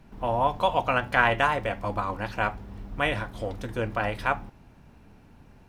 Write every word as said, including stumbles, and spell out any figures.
อ๋อก็ออกกำลังกายได้แบบเบาๆนะครับไม่หักโหมจนเกินไปครับ